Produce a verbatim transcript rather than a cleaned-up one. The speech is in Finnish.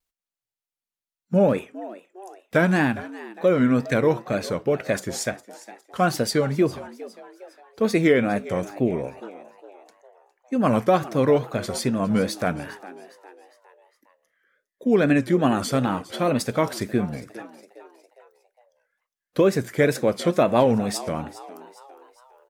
Moi! Tänään kolme minuuttia rohkaisua podcastissa kanssasi on Juha. Tosi hienoa, että olet kuulolla. Jumala tahtoo rohkaista sinua myös tänään. Kuulemme nyt Jumalan sanaa psalmista kaksikymmentä. Toiset kerskovat sotavaunuistaan,